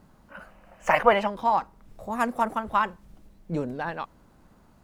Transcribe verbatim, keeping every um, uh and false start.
ใส่เข้าไปในช่องคลอดควานควานควานควานหยุ่นได้เนาะ